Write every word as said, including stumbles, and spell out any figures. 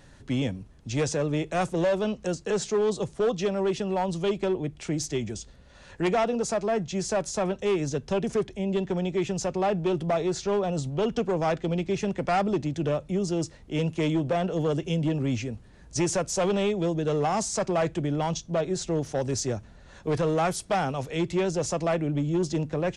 P M G S L V F eleven is ISRO's fourth-generation launch vehicle with three stages. Regarding the satellite, G SAT seven A is the thirty-fifth Indian communication satellite built by ISRO and is built to provide communication capability to the users in K U band over the Indian region. G SAT seven A will be the last satellite to be launched by ISRO for this year. With a lifespan of eight years, the satellite will be used in collection